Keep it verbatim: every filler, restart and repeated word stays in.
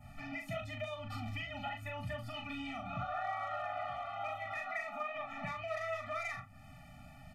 E se eu tiver outro filho, vai ser o seu sobrinho.